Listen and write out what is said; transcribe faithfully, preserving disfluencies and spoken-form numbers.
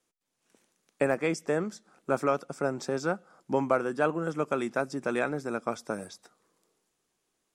En aquells temps, la flota francesa bombardejà algunes localitats italianes de la costa est.